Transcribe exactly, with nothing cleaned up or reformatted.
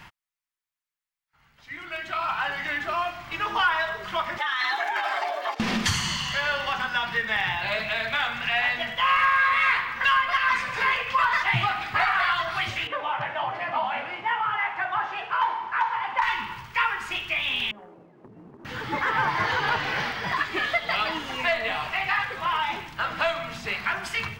See you later, alligator. In a while, crocodile. Oh, what a lovely man. Uh, uh, Mum, um... Ah! No, that's great washing! Oh, wishing you were a naughty boy. Now I'll have to wash it. Oh, oh, again. Go and sit down. Well, hello. Hey, that's why. I'm homesick. Homesick?